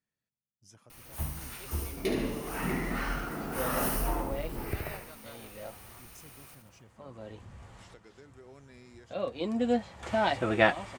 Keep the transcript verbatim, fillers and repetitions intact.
זה חתיכה. Oh, buddy. Oh, into the tie. So we got